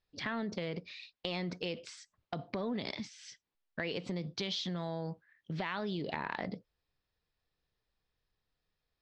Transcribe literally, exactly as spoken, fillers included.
talented, and it's a bonus, right? It's an additional value add.